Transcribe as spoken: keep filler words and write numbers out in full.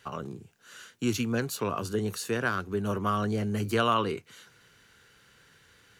Jiří Mencl a Zdeněk Svěrák by normálně nedělali.